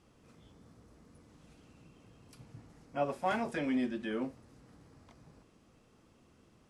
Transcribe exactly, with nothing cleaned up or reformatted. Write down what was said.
Now the final thing we need to do